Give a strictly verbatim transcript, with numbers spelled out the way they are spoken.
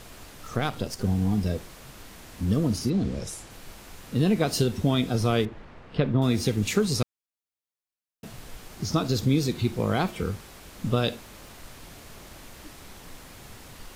crap that's going on that no one's dealing with. And then it got to the point, as I kept going to these different churches, it's not just music people are after, but